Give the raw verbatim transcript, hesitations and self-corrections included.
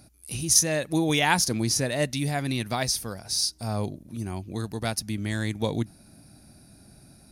he said, well, we asked him, we said, Ed, do you have any advice for us? Uh, you know, we're we're about to be married. What would